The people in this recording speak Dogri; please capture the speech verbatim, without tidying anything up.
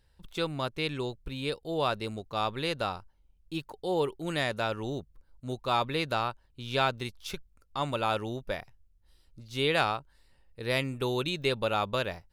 च मते लोकप्रिय होआ दे मकाबले दा इक होर हुनै दा रूप मकाबले दा यादृच्छिक हमला रूप ऐ, जेह्‌ड़ा रैंडोरी दे बराबर ऐ।